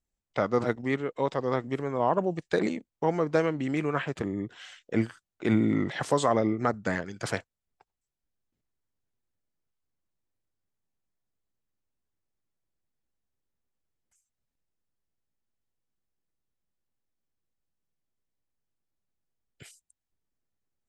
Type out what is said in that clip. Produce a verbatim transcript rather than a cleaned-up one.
تعدادها كبير، اه تعدادها كبير من العرب، وبالتالي هم دايما بيميلوا ناحية ال... ال... الحفاظ على المادة، يعني انت فاهم.